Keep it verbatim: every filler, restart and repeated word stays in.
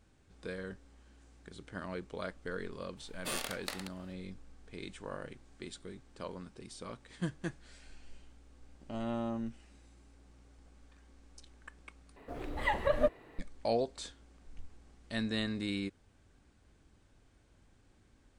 there, because apparently BlackBerry loves advertising on a page where I basically tell them that they suck. um, Alt, and then the